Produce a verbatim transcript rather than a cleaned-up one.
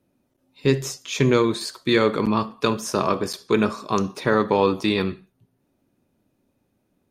Thit tionósc beag amach domsa agus bunaidh an teireaball diaim.